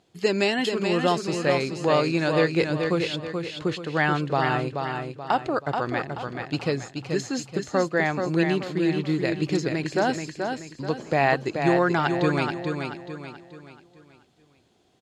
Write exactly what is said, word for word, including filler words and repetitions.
The management, the management would also would say, also well, you know, well, they're getting you know, pushed, getting pushed, pushed around, pushed around by, by upper, upper, upper management because, because this is the program, is the program we need for you to do that because it makes us look bad that you're not doing it.